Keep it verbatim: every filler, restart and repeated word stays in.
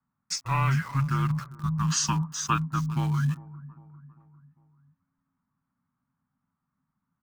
I honored the sun, said the boy.